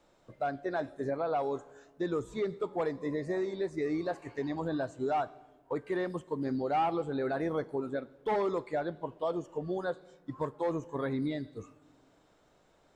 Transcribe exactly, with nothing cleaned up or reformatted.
importante enaltecer la labor de los ciento cuarenta y seis ediles y edilas que tenemos en la ciudad. Hoy queremos conmemorarlo, celebrar y reconocer todo lo que hacen por todas sus comunas y por todos sus corregimientos.